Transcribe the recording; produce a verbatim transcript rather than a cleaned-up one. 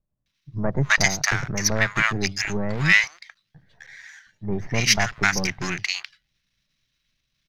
Bethesda is a member of the Uruguayan national basketball team.